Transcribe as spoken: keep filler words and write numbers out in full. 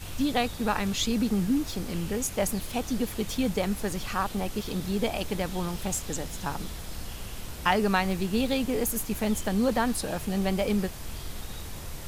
Direkt über einem schäbigen Hühnchenimbiss, dessen fettige Frittierdämpfe sich hartnäckig in jede Ecke der Wohnung festgesetzt haben. Allgemeine W G-Regel ist es, die Fenster nur dann zu öffnen, wenn der Imbiss